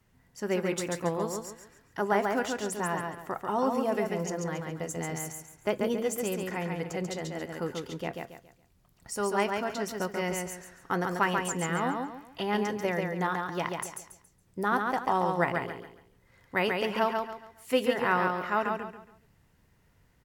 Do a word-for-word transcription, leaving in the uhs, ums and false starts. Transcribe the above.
so they so reach, reach their goals. goals. A life, a life coach, coach does that for all of the other things in life and business that need the same kind of attention that a coach can give. So a life coach is focused on the clients now and their not yet, not the already, right? They help figure out how to